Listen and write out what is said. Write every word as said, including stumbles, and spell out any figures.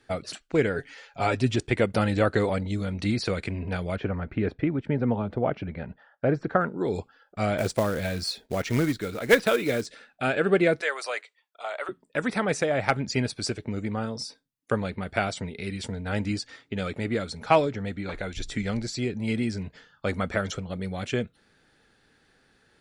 Twitter. Uh, I did just pick up Donnie Darko on U M D, so I can now watch it on my P S P, which means I'm allowed to watch it again. That is the current rule uh, as far as watching movies goes. I got to tell you guys, uh, everybody out there was like, uh, every every time I say I haven't seen a specific movie, Miles, from like my past, from the eighties, from the nineties, you know, like maybe I was in college, or maybe like I was just too young to see it in the eighties, and like my parents wouldn't let me watch it.